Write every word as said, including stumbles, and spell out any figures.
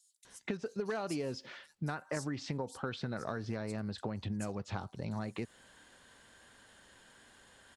Because the reality is, not every single person at R Z I M is going to know what's happening. Like it.